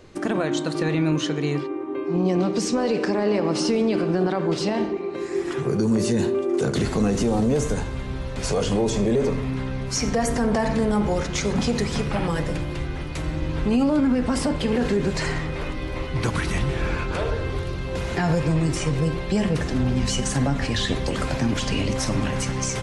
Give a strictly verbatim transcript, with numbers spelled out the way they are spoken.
Скрывают, что все время уши греют. Не, ну посмотри, королева, все и некогда на работе, а? Вы думаете, так легко найти вам место с вашим волчьим билетом? Всегда стандартный набор. Чулки, духи, помады. Нейлоновые посадки в лед уйдут. Добрый день. А вы думаете, вы первый, кто на меня всех собак вешает, только потому что я лицом уродилась?